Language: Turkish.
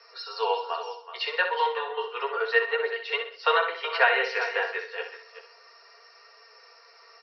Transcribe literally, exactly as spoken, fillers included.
Sızı olmaz. İçinde bulunduğumuz durumu özetlemek için sana bir hikaye seslendireceğim.